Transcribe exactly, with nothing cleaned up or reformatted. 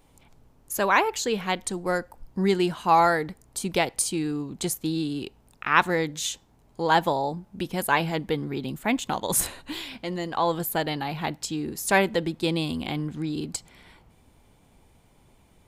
So I actually had to work really hard to get to just the average level because I had been reading French novels. And then all of a sudden I had to start at the beginning and read